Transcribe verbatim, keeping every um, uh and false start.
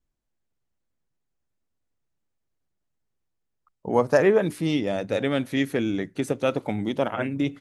هو تقريبا في يعني تقريبا في في الكيسه بتاعت الكمبيوتر عندي